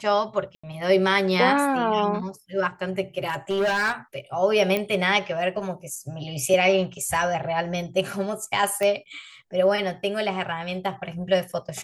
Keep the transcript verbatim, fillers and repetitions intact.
yo porque me doy mañas, Wow. digamos, soy bastante creativa, pero obviamente nada que ver como que si me lo hiciera alguien que sabe realmente cómo se hace. Pero bueno, tengo las herramientas, por ejemplo, de Photoshop